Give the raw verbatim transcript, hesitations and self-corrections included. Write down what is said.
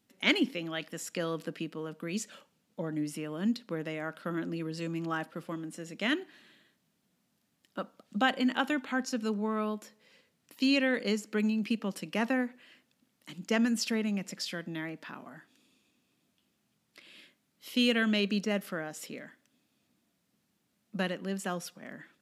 anything like the skill of the people of Greece or New Zealand, where they are currently resuming live performances again. Uh, but in other parts of the world, theater is bringing people together and demonstrating its extraordinary power. Theater may be dead for us here, but it lives elsewhere